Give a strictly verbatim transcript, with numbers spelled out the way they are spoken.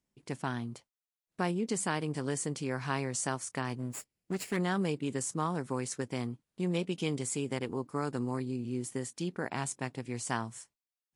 to find. By you deciding to listen to your higher self's guidance, which for now may be the smaller voice within, you may begin to see that it will grow the more you use this deeper aspect of yourself.